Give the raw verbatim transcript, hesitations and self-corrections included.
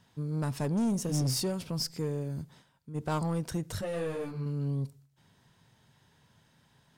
ma famille, ça c'est mmh. sûr. Je pense que mes parents étaient très... Euh,